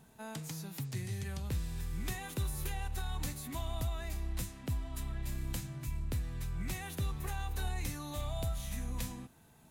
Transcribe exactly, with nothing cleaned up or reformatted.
вперед между светом и тьмой, между правдой и ложью.